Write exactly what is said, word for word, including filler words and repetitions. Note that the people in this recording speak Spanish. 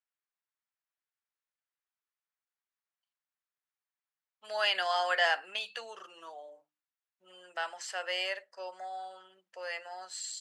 Bueno, ahora mi turno. Mm, Vamos a ver cómo podemos